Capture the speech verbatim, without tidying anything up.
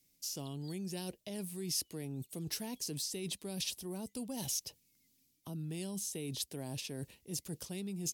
Song rings out every spring from tracts of sagebrush throughout the West. A male sage thrasher is proclaiming his